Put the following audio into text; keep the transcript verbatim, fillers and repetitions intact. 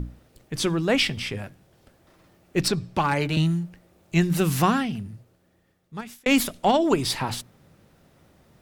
It's a relationship. It's abiding in the vine. My faith always has to